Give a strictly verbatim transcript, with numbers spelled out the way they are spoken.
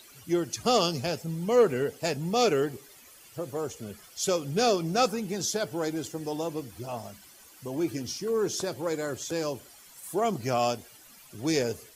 Your tongue hath murder, had muttered perverseness. So no, nothing can separate us from the love of God. But we can sure separate ourselves from God with